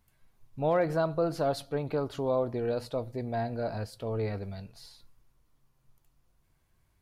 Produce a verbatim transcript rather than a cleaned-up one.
More examples are sprinkled throughout the rest of the manga as story elements.